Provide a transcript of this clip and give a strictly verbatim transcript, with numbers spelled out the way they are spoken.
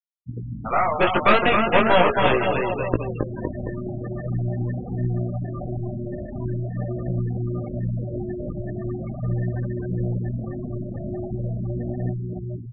Hello? Mister Bundy, one more, please.